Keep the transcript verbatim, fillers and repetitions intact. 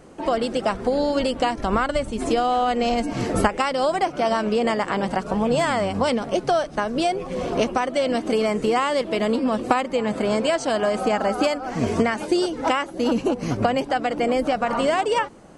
Políticas públicas, tomar decisiones, sacar obras que hagan bien a, la, a nuestras comunidades. Bueno, esto también es parte de nuestra identidad, el peronismo es parte de nuestra identidad, yo lo decía recién, nací casi con esta pertenencia partidaria.